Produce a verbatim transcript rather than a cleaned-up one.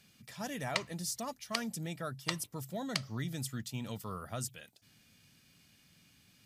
cut it out and to stop trying to make our kids perform a grievance routine over her husband.